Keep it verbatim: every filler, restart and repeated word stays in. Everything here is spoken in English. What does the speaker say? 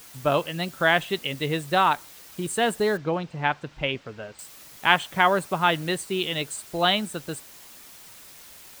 boat and then crashed it into his dock. He says they are going to have to pay for this. Ash cowers behind Misty and explains that this